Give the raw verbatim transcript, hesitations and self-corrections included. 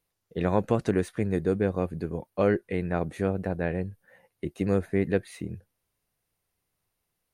Il remporte le sprint de Doberoff devant Ole Einar Bjørndalen et Timofey Lobšin.